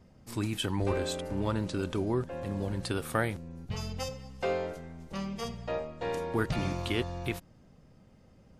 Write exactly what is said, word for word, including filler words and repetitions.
Leaves are mortised, one into the door and one into the frame. Where can you get a